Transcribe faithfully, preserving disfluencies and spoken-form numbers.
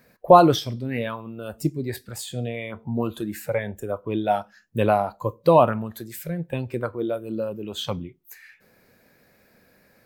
Qua lo Chardonnay ha un tipo di espressione molto differente da quella della Côte d'Or, molto differente anche da quella del, dello Chablis.